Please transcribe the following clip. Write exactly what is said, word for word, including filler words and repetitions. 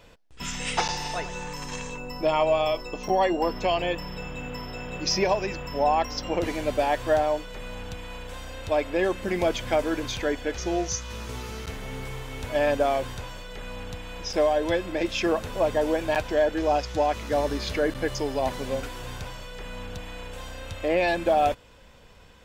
Now, uh, before I worked on it, you see all these blocks floating in the background? Like, they are pretty much covered in stray pixels. And, uh, so I went and made sure, like, I went after every last block and got all these stray pixels off of them. And, uh,